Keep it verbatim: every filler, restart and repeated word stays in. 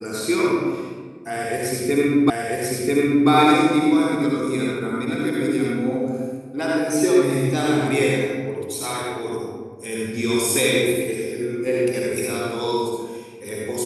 Eh, existen, eh, existen varios tipos de mitología, pero a mí la que me llamó la atención es esta griega, por, ¿sabes? Por el dios Zeus, que es el, el que rige a todos, eh,